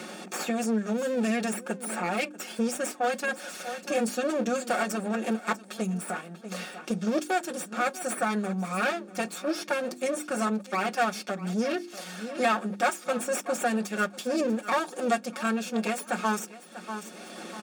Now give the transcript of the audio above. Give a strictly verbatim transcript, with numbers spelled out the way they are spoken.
infektiösen Lungenbildes gezeigt, hieß es heute. Die Entzündung dürfte also wohl im Abklingen sein. Die Blutwerte des Papstes seien normal, der Zustand insgesamt weiter stabil. Ja, und dass Franziskus seine Therapien auch im Vatikanischen Gästehaus